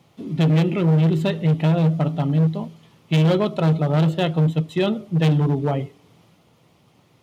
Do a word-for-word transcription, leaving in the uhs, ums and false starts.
Debían reunirse en cada departamento y luego trasladarse a Concepción del Uruguay.